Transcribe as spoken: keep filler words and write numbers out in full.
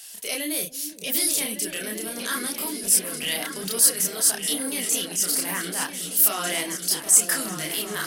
Eller nej, vi kan inte göra det, men det var någon annan kompis som gjorde det. Och då så liksom, de sa ingenting som skulle hända förrän typ sekunder innan.